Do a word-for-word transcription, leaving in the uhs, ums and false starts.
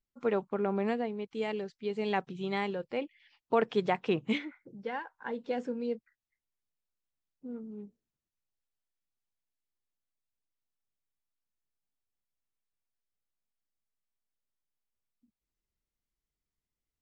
pero por lo menos ahí metía los pies en la piscina del hotel, porque ya que, ya hay que asumir. Mm,